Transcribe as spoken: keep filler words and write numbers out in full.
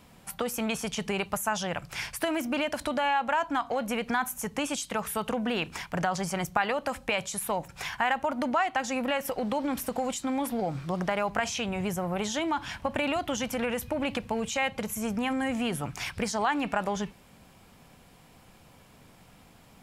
сто семьдесят четыре пассажира. Стоимость билетов туда и обратно от девятнадцати тысяч трёхсот рублей. Продолжительность полетов пять часов. Аэропорт Дубая также является удобным стыковочным узлом. Благодаря упрощению визового режима по прилету жители республики получают тридцатидневную визу. При желании продолжить